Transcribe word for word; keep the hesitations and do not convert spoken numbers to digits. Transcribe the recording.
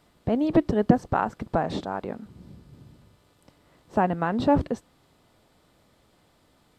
Benny betritt das Basketballstadion. Seine Mannschaft ist